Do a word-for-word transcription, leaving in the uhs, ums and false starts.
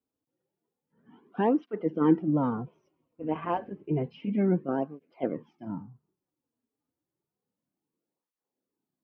Homes were designed to last, with the houses in a Tudor Revival terrace style.